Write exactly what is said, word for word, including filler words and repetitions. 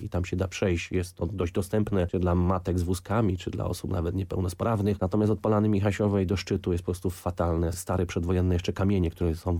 i tam się da przejść. Jest to dość dostępne czy dla matek z wózkami, czy dla osób nawet niepełnosprawnych. Natomiast od Polany Michasiowej do szczytu jest po prostu fatalne. Stare przedwojenne jeszcze kamienie, które są